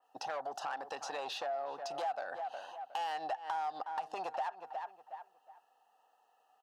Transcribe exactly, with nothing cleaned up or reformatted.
terrible time at the Today Show together. And um, I think at that